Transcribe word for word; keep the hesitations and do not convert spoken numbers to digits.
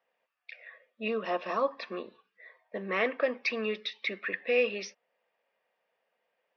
You have helped me." The man continued to prepare his